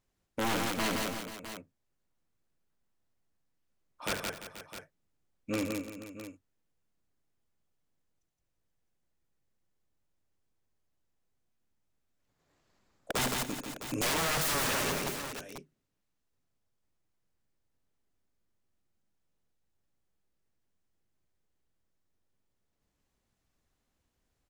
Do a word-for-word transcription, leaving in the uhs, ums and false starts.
うん、うん、うん。はいはいはいはい。うんうんうんうん。回らせない。